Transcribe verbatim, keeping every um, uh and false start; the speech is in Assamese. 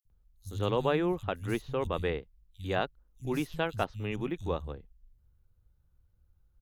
জলবায়ুৰ সাদৃশ্যৰ বাবে ইয়াক "উৰিষ্যাৰ কাশ্মীৰ" বুলি কোৱা হয়।